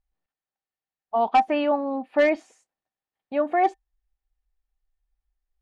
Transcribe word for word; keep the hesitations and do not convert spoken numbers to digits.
Oh, kasi yung first yung first